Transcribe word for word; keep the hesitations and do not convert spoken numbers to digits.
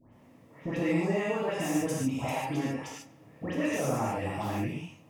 which they live with a sense of detachment, which is a identify me.